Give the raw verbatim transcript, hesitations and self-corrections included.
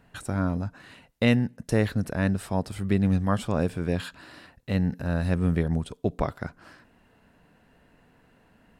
te halen. En tegen het einde valt de verbinding met Marcel even weg en uh, hebben we hem weer moeten oppakken.